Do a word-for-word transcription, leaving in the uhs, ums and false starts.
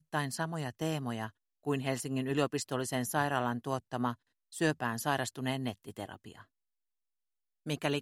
osittain samoja teemoja kuin Helsingin yliopistollisen sairaalan tuottama syöpään sairastuneen nettiterapia. Mikäli